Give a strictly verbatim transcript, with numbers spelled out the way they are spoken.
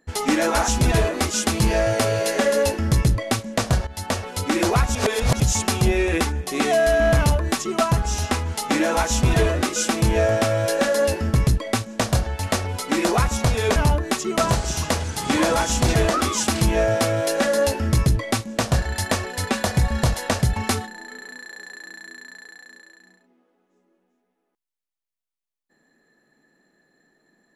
You dey watch me, dey wish me, yeah. You dey watch me, dey wish me, yeah. Yeah, you watch. You dey watch me, dey wish me, yeah. You dey watch me, dey wish me, watch. You dey watch me, dey wish me, yeah.